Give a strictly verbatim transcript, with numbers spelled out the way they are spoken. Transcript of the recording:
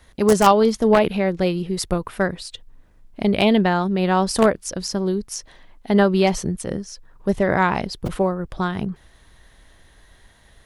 It was always the white-haired lady who spoke first, and Annabel made all sorts of salutes and obeisances with her eyes before replying.